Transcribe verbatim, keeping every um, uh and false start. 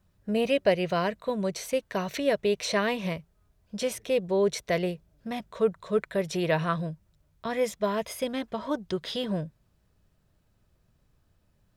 मेरे परिवार को मुझसे काफी अपेक्षाएं हैं, जिसके बोझ तले मैं घुट घुट कर जी रहा हूँ और इस बात से मैं बहुत दुखी हूँ।